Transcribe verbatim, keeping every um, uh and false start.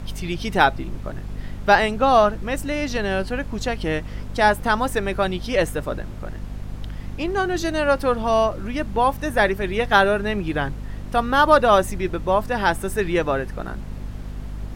الکتریکی تبدیل میکنه و انگار مثل یه ژنراتور کوچکه که از تماس مکانیکی استفاده میکنه. این نانو ژنراتورها روی بافت ظریف ریه قرار نمیگیرن تا مبادا آسیبی به بافت حساس ریه وارد کنن.